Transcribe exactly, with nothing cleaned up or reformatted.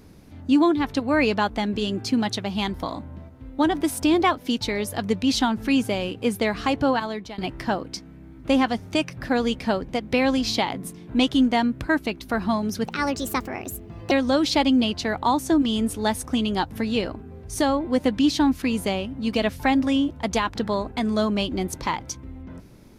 You won't have to worry about them being too much of a handful. One of the standout features of the Bichon Frise is their hypoallergenic coat. They have a thick, curly coat that barely sheds, making them perfect for homes with allergy sufferers. Their low-shedding nature also means less cleaning up for you. So, with a Bichon Frise, you get a friendly, adaptable, and low-maintenance pet.